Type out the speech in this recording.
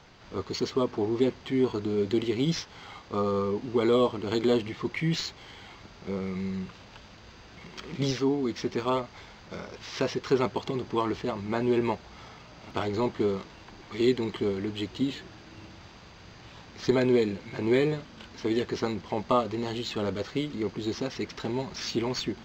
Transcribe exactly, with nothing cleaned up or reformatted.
euh, que ce soit pour l'ouverture de, de l'iris, euh, ou alors le réglage du focus, euh, l'I S O, et cetera. Euh, ça c'est très important de pouvoir le faire manuellement. Par exemple, vous voyez donc l'objectif, c'est manuel. Manuel, ça veut dire que ça ne prend pas d'énergie sur la batterie, et en plus de ça, c'est extrêmement silencieux.